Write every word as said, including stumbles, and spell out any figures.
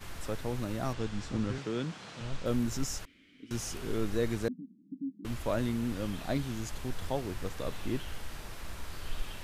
zweitausender Jahre, die ist wunderschön. Okay. Ja. Ähm, es ist, es ist äh, sehr gesättigt und vor allen Dingen, ähm, eigentlich ist es todtraurig, was da abgeht.